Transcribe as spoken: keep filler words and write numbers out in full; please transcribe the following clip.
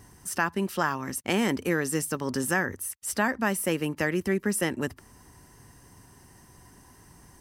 stopping flowers, and irresistible desserts. Start by saving thirty-three percent with